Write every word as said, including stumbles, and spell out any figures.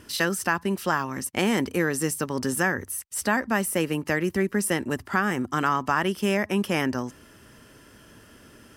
show-stopping flowers, and irresistible desserts. Start by saving thirty-three percent with Prime on all body care and candles.